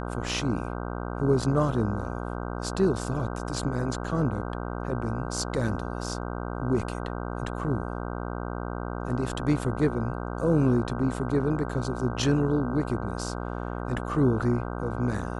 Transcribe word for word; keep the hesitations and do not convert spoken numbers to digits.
for she, who was not in love, still thought that this man's conduct had been scandalous, wicked, and cruel, and if to be forgiven, only to be forgiven because of the general wickedness and cruelty of man.